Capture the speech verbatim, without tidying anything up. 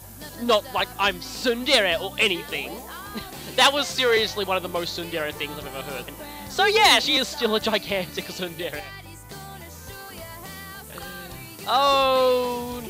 not like I'm tsundere or anything. That was seriously one of the most tsundere things I've ever heard. So yeah, she is still a gigantic tsundere. Oh